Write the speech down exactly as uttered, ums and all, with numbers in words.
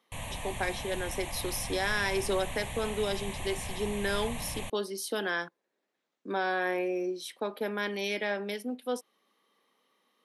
gente compartilha nas redes sociais ou até quando a gente decide não se posicionar. Mas, de qualquer maneira, mesmo que você